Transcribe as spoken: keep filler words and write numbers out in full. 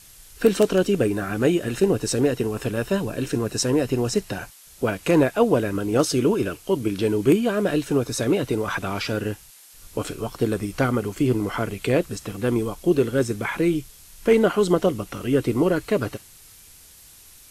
في الفترة بين عامي ألف وتسعمائة وثلاثة وألف وتسعمائة وستة، وكان أول من يصل إلى القطب الجنوبي عام ألف وتسعمائة وأحد عشر. وفي الوقت الذي تعمل فيه المحركات باستخدام وقود الغاز البحري، فإن حزمة البطارية المركبة